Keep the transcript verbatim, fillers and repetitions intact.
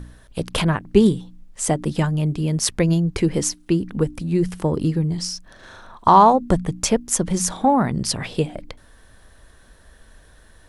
"It cannot be," said the young Indian, springing to his feet with youthful eagerness. "All but the tips of his horns are hid."